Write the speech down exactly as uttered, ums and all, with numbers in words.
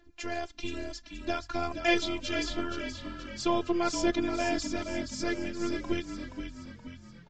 DraftKings dot com, as you just heard. So for my second and last segment, really quick.